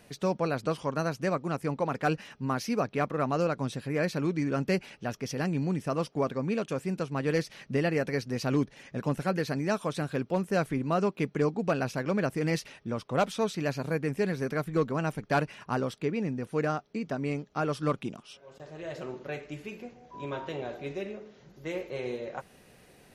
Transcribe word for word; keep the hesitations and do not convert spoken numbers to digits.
Esto por las dos jornadas de vacunación comarcal masiva que ha programado la Consejería de Salud y durante las que serán inmunizados cuatro mil ochocientos mayores del área tres de salud. El concejal de Sanidad, José Ángel Ponce, ha afirmado que preocupan las aglomeraciones, los colapsos y las retenciones de tráfico que van a afectar a los que vienen de fuera y también a los lorquinos. La Consejería de Salud rectifique y mantenga el criterio de... Eh...